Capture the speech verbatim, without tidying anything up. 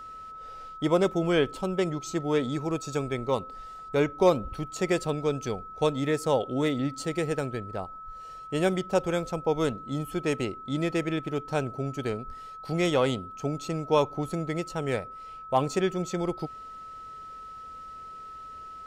이번에 보물 천백육십오 회 이후로 지정된 건 십 권 두 책의 전권 중 권 일에서 오의 일 책에 해당됩니다. 예년 미타 도량천법은 인수대비, 인의대비를 비롯한 공주 등 궁의 여인, 종친과 고승 등이 참여해 왕실을 중심으로 국